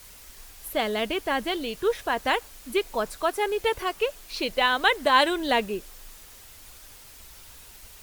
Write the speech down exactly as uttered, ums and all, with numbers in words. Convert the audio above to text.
স্যালাডে তাজা লেটুস পাতার যে কচকচানিটা থাকে সেটা আমার দারুণ লাগে।